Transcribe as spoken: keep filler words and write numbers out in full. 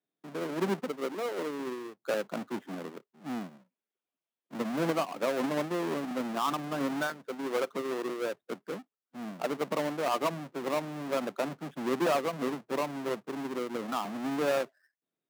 இந்த உறுதிப்படுத்துறதுல ஒரு கன்ஃபியூஷன் வருது. இந்த மூணு தான். அதாவது ஒண்ணு வந்து இந்த ஞானம்னா என்னன்னு சொல்லி விளக்குறது ஒரு ஆஸ்பெக்ட். அதுக்கப்புறம் வந்து அகம் புறம் அந்த கன்ஃபியூஷன், எது அகம் எது புறம் புரிஞ்சுக்கிறதுல என்ன நீங்க